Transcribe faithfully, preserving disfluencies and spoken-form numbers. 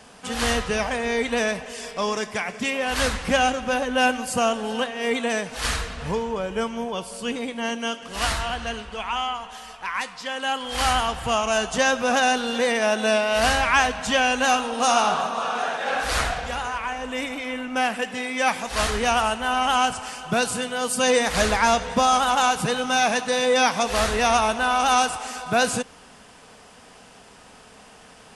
ندعي له وركعتين بكربلاء نصلي له، هو الموصينا نقرأ للدعاء. عجل الله فرج بهالليلة، عجل الله يا علي المهدي يحضر يا ناس، بس نصيح العباس المهدي يحضر يا ناس بس